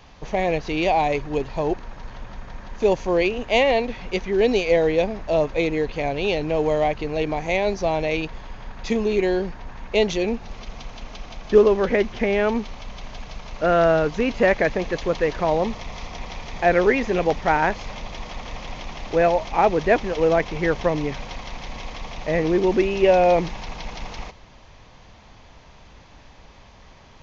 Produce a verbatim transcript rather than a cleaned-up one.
fantasy, I would hope, feel free. And if you're in the area of Adair County and know where I can lay my hands on a two liter engine, dual overhead cam, uh, Z-Tech, I think that's what they call them, at a reasonable price, well, I would definitely like to hear from you. And we will be... Uh,